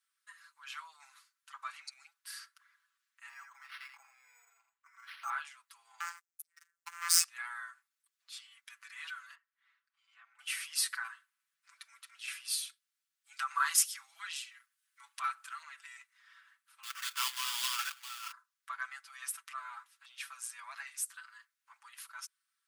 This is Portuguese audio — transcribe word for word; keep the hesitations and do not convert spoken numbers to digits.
Hoje eu trabalhei muito. É, eu comecei como no meu estágio, eu tô auxiliar de pedreiro, né? E é muito difícil, cara. Muito, muito, muito difícil. Ainda mais que hoje, meu patrão, ele falou que ia dar uma hora, um pagamento extra pra a gente fazer hora extra, né? Uma bonificação.